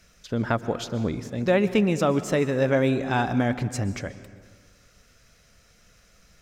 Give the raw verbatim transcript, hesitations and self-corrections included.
them, have watched them, what you think? The only thing is I would say that they're very uh, American-centric.